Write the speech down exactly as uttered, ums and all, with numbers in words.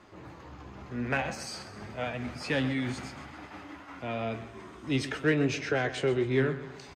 mess. Uh, and you can see I used uh, these cringe tracks over here.